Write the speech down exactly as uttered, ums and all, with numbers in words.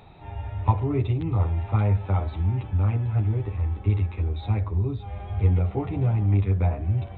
Operating on five thousand nine hundred eighty kilocycles in the forty-nine meter band,